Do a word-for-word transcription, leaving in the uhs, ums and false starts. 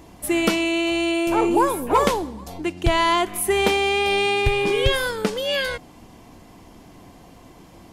says, oh, whoa, whoa. The cat says,